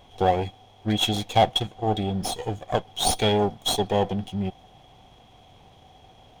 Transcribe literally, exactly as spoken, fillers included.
Bro reaches a captive audience of upscale suburban communities.